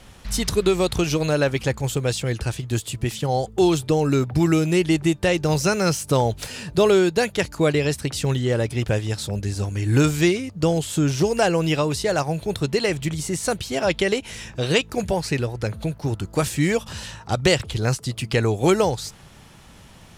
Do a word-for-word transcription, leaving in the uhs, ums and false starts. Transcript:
Titre de votre journal avec la consommation et le trafic de stupéfiants en hausse dans le Boulonnais. Les détails dans un instant. Dans le Dunkerquois, les restrictions liées à la grippe aviaire sont désormais levées. Dans ce journal, on ira aussi à la rencontre d'élèves du lycée Saint-Pierre à Calais, récompensés lors d'un concours de coiffure. À Berck, l'Institut Callot relance